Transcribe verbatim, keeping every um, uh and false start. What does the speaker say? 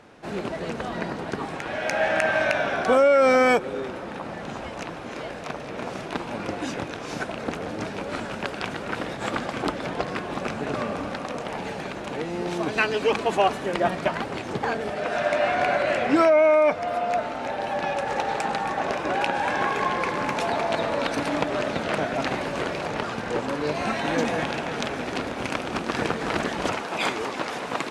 Dan troppo forte, ragazzi. No!